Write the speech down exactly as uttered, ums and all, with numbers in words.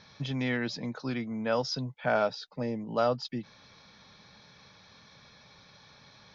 Engineers including Nelson Pass claim loudspeakers